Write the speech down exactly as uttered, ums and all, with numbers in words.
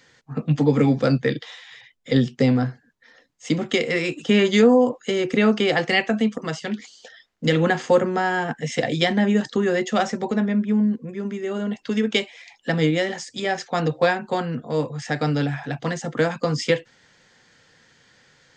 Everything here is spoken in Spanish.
un poco preocupante el, el tema. Sí, porque eh, que yo eh, creo que al tener tanta información, de alguna forma, o sea, ya han habido estudios. De hecho, hace poco también vi un, vi un video de un estudio que la mayoría de las I As cuando juegan con, o, o sea, cuando las, las pones a pruebas con ciertos